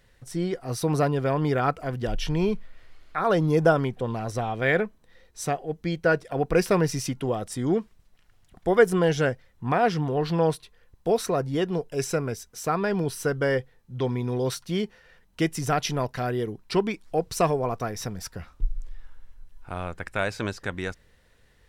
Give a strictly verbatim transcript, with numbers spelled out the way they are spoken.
a som za ne veľmi rád a vďačný, ale nedá mi to na záver sa opýtať, alebo predstavme si situáciu, povedzme, že máš možnosť poslať jednu es em es samému sebe do minulosti, keď si začínal kariéru. Čo by obsahovala tá es em eska? A, tak tá es em eska by